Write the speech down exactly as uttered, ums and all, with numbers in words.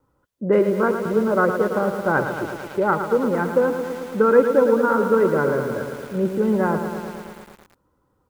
derivat din racheta Starship. Și acum, iată, dorește un al doilea rând. Misiunea